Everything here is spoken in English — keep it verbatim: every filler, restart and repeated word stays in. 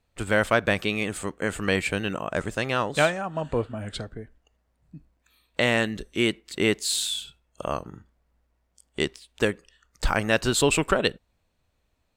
to verify banking inf- information and everything else. Yeah, yeah, I'm on both my X R P. And it it's um it's they're tying that to social credit.